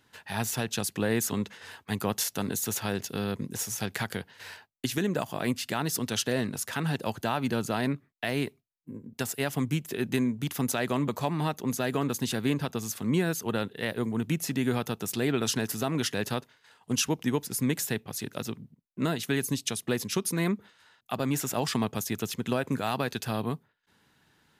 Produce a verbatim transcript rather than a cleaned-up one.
ja, es ist halt Just Blaze und mein Gott, dann ist das halt, äh, ist das halt Kacke. Ich will ihm da auch eigentlich gar nichts unterstellen. Es kann halt auch da wieder sein, ey, dass er vom Beat, den Beat von Saigon bekommen hat und Saigon das nicht erwähnt hat, dass es von mir ist, oder er irgendwo eine Beat-C D gehört hat, das Label das schnell zusammengestellt hat und schwuppdiwupps ist ein Mixtape passiert. Also, ne, ich will jetzt nicht Just Blaze in Schutz nehmen, aber mir ist das auch schon mal passiert, dass ich mit Leuten gearbeitet habe